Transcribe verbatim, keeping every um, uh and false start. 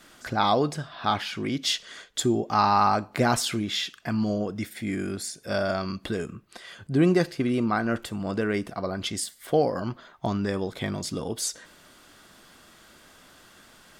cloud, harsh rich, to a gas rich and more diffuse um, plume. During the activity, minor to moderate avalanches form on the volcano slopes.